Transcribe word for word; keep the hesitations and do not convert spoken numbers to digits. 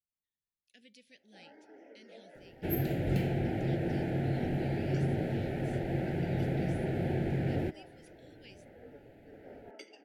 of a different light and healthy.